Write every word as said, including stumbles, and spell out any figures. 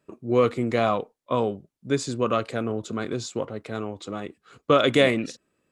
working out, oh, this is what I can automate, this is what I can automate. But again, Yes.